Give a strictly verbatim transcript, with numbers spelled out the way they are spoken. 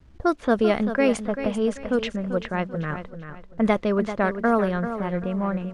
told Sylvia and Grace that the Hayes coachman would drive them out, and that they would start early on Saturday morning.